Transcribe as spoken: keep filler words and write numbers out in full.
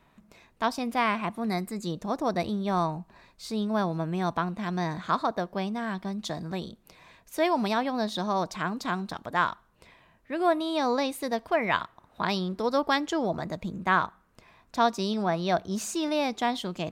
到现在还不能自己妥妥的应用，是因为我们没有帮他们好好的归纳跟整理，所以我们要用的时候常常找不到。如果你也有类似的困扰，欢迎多多关注我们的频道。超级英文也有一系列专属给